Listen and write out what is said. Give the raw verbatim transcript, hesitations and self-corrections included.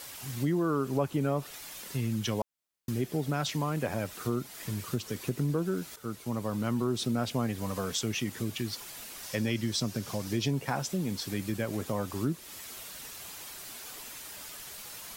we were lucky enough in July Naples Mastermind to have Kurt and Krista Kippenberger. Kurt's one of our members of Mastermind. He's one of our associate coaches, and they do something called vision casting. And so they did that with our group.